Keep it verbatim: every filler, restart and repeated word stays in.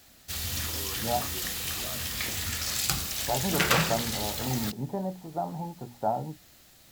Ja. Ich weiß nicht, ob das dann äh, irgendwie mit dem Internet zusammenhängt, dass da